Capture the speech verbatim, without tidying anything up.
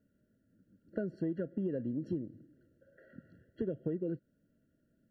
但随着毕业的临近，这个回国的